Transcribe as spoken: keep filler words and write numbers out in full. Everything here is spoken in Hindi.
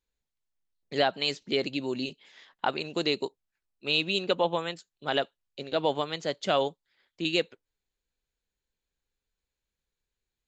जैसे आपने इस प्लेयर की बोली, अब इनको देखो, मे बी इनका परफॉर्मेंस, मतलब इनका परफॉर्मेंस अच्छा हो, ठीक है।